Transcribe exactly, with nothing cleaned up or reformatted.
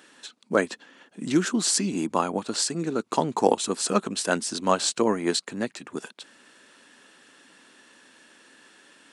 Wait, you shall see by what a singular concourse of circumstances my story is connected with it.